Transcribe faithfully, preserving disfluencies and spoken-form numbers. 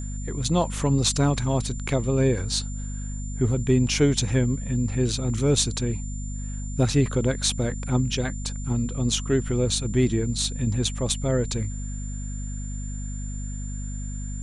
It was not from the stout-hearted Cavaliers, who had been true to him in his adversity, that he could expect abject and unscrupulous obedience in his prosperity.